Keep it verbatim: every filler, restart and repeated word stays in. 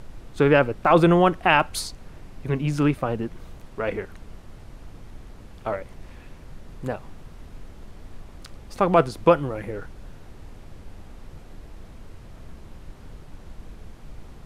So if you have a thousand and one apps, you can easily find it right here. All right. Now, let's talk about this button right here.